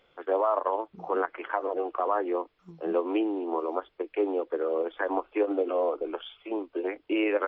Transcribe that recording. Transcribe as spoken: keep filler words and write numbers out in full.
de barro, con la quijada de un caballo, en lo mínimo, lo más pequeño, pero esa emoción de lo, de lo simple, y de